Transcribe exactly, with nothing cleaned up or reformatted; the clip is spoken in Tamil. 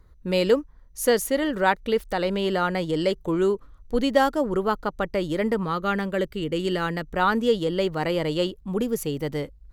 மேலும், சர் சிரில் ராட்கிளிஃப் தலைமையிலான எல்லைக் குழு புதிதாக உருவாக்கப்பட்ட இரண்டு மாகாணங்களுக்கு இடையிலான பிராந்திய எல்லை வரையறையை முடிவு செய்தது.